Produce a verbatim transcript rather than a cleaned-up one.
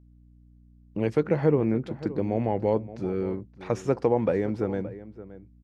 هي فكرة حلوة ان انتوا بتتجمعوا مع بعض، آه، بتحسسك طبعا بأيام زمان.